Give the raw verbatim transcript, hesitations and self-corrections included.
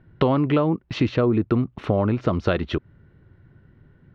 തോൻഗ്ലൗൻ ശിശൗലിത്തും ഫോണിൽ സംസാരിച്ചു.